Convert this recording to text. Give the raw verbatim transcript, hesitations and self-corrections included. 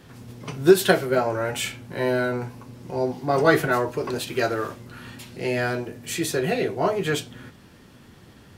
this type of Allen wrench, and well, my wife and I were putting this together, and she said, hey, why don't you just